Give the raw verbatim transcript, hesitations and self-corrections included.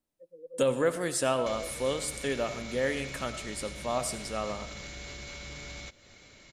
The river Zala flows through the Hungarian countries of Vas and Zala.